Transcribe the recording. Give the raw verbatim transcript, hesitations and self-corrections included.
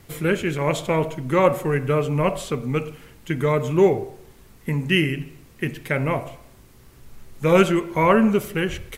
The flesh is hostile to God, for it does not submit to God's law. Indeed, it cannot. Those who are in the flesh